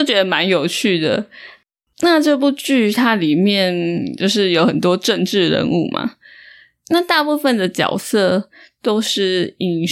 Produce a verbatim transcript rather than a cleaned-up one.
觉得蛮有趣的。那这部剧它里面就是有很多政治人物嘛，那大部分的角色都是以